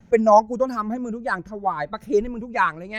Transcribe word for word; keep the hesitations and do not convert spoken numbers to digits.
เป็นน้องกูต้องทำให้มึงทุกอย่างถวายประเคนให้มึงทุกอย่างเลยไง